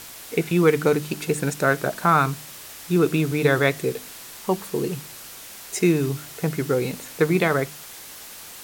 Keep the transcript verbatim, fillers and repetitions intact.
if you were to go to keep chasing the stars dot com, you would be redirected, hopefully, to Pimp Your Brilliance. The redirect